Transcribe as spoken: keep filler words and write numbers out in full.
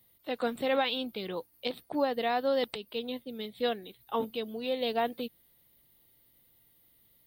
Se conserva íntegro, es cuadrado de pequeñas dimensiones, aunque muy elegante y